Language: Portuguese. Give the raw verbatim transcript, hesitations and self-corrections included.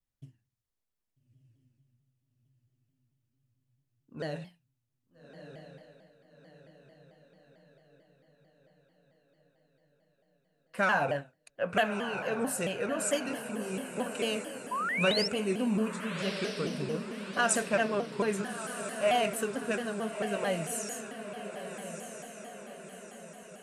É. Cara, pra mim, eu não sei. Eu não sei definir, porque vai depender do mood do dia que eu tô, entendeu? Ah, se eu quero alguma coisa. É, se eu tô querendo alguma coisa mais.